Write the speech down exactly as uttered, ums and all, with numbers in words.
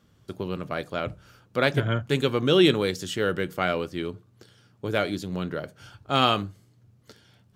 equivalent of iCloud. But I could uh-huh. think of a million ways to share a big file with you without using OneDrive. Um,